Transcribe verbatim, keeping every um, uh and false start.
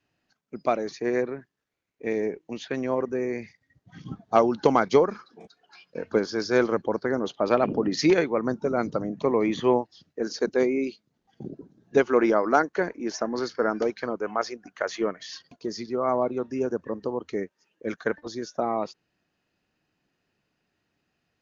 al parecer eh, un señor de adulto mayor, eh, pues ese es el reporte que nos pasa la policía. Igualmente el levantamiento lo hizo el C T I de Floridablanca y estamos esperando ahí que nos den más indicaciones, que sí lleva varios días de pronto porque el cuerpo sí está